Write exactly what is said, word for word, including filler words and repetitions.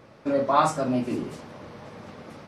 में पास करने के लिए